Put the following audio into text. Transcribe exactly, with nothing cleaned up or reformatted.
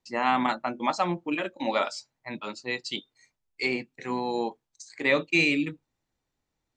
ya ma- tanto masa muscular como grasa. Entonces, sí. Eh, pero creo que él